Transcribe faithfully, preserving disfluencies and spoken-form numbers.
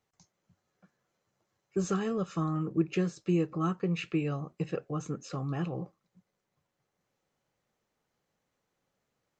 The xylophone would just be a glockenspiel if it wasn't so metal.